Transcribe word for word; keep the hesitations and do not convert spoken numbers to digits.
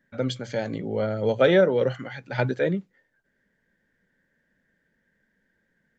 ده مش نافعني و- واغير واروح مع حد- لحد تاني.